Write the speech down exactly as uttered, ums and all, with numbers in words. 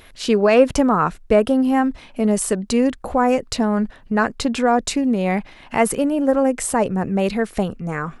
She waved him off, begging him, in a subdued, quiet tone, not to draw too near, as any little excitement made her faint now.